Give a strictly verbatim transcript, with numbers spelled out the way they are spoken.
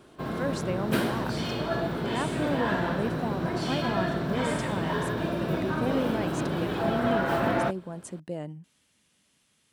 First, they only laughed. After a while, they found that quite often there were times it would be very nice to be at home as they once had been.